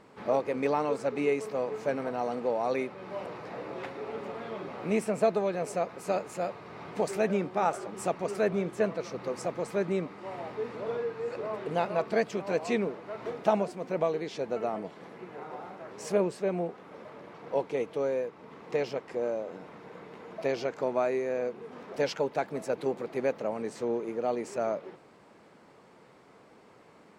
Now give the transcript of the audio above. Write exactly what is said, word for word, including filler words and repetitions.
Ok, Milanov zabije isto fenomenalan gol, ali nisam zadovoljan sa, sa, sa poslednjim pasom, sa poslednjim centaršutom, sa poslednjim na, na treću trećinu. Tamo smo trebali više da damo. Sve u svemu, ok, to je težak, težak ovaj, teška utakmica tu protiv Vetra. Oni su igrali sa